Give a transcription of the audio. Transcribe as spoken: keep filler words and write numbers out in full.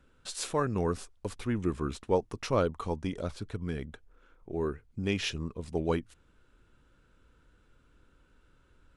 Far north of Three Rivers dwelt the tribe called the Atikamekw, or Nation of the White.